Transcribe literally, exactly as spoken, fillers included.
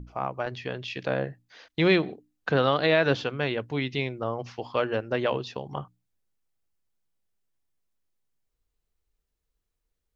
法完全取代，因为可能 A I 的审美也不一定能符合人的要求嘛。